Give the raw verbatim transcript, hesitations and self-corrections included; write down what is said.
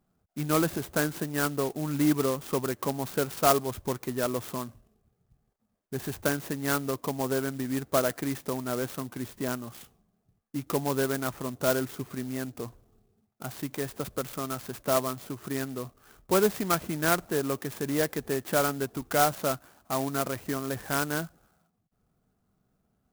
y no les está enseñando un libro sobre cómo ser salvos porque ya lo son. Les está enseñando cómo deben vivir para Cristo una vez son cristianos y cómo deben afrontar el sufrimiento. Así que estas personas estaban sufriendo. ¿Puedes imaginarte lo que sería que te echaran de tu casa a una región lejana?